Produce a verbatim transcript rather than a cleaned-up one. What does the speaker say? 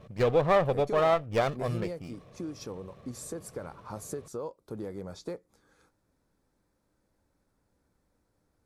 ব্যৱহাৰ হ'ব পৰা জ্ঞান অন্বেষীきゅう章のいっ節からはち節を取り上げまして